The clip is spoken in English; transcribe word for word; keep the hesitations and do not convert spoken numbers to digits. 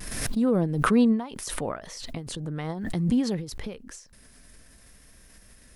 "You are in the Green Knight's forest," answered the man, "and these are his pigs."